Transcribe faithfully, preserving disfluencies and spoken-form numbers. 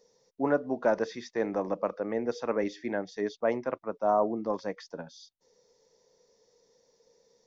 Un advocat assistent del Departament de Serveis Financers va interpretar a un dels extres.